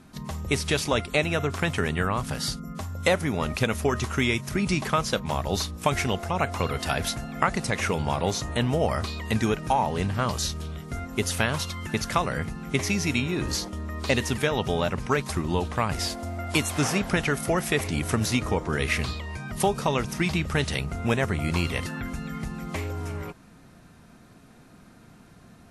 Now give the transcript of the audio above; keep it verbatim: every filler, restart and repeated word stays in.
It's just like any other printer in your office. Everyone can afford to create three D concept models, functional product prototypes, architectural models, and more, and do it all in-house. It's fast, it's color, it's easy to use, and it's available at a breakthrough low price. It's the Z Printer four fifty from Z Corporation. Full-color three D printing whenever you need it.